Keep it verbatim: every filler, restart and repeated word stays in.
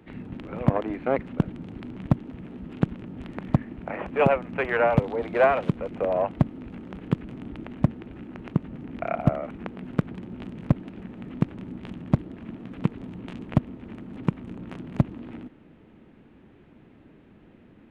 Well, what do you think of it? I still haven't figured out a way to get out of it, that's all. Uh,